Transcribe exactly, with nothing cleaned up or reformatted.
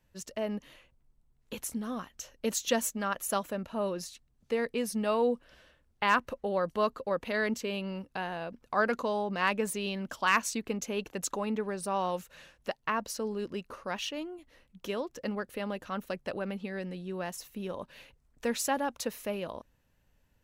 And it's not. It's just not self-imposed. There is no app or book or parenting uh, article, magazine, class you can take that's going to resolve the absolutely crushing guilt and work-family conflict that women here in the U S feel. They're set up to fail.